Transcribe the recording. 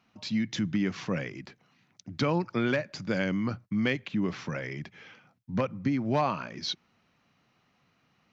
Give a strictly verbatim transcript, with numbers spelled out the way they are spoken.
you to be afraid. Don't let them make you afraid, but be wise.